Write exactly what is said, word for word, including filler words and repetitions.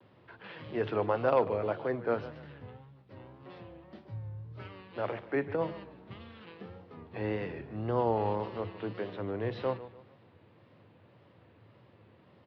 Y se lo mandaba por las cuentas. La respeto. Eh, no, no estoy pensando en eso.